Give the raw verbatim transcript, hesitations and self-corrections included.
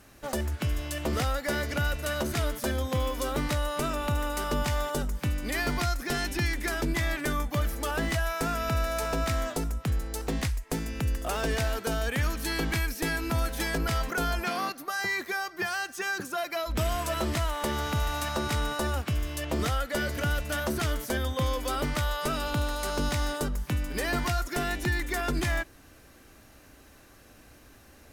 Многократно зацелована, не подходи ко мне, любовь моя, а я дарил тебе все ночи напролет, в моих объятиях заколдована. Многократно зацелована, не подходи ко мне.